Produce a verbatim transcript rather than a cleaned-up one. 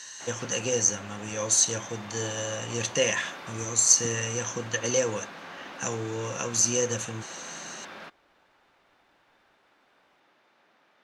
ياخد أجازة، ما بيعوزش ياخد يرتاح، ما بيعوزش ياخد علاوة أو أو زيادة في الم